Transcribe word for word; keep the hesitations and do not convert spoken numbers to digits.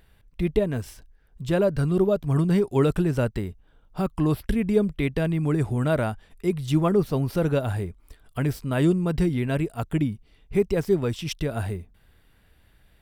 Tetanus, ज्याला धनुर्वात म्हणूनही ओळखले जाते, हा क्लोस्ट्रीडियम टेटानीमुळे होणारा एक जिवाणू संसर्ग आहे आणि स्नायूंमध्ये येणारी आकडी हे त्याचे वैशिष्ट्य आहे.